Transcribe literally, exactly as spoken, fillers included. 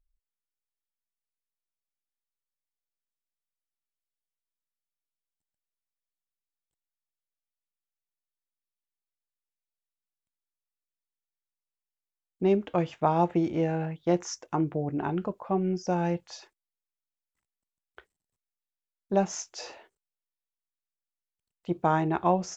Nehmt euch wahr, wie ihr jetzt am Boden angekommen seid. Lasst die Beine aus